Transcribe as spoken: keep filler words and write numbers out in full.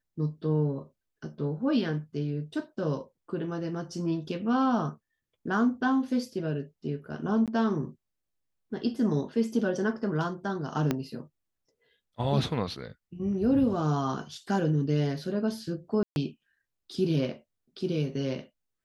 のと、あと、ホイアンっていう、ちょっと車で街に行けば、ランタンフェスティバルっていうか、ランタン、いつもフェスティバルじゃなくてもランタンがあるんですよ。ああ、で、そうなんですね。うん、夜は光るので、それがすっごい綺麗、綺麗で、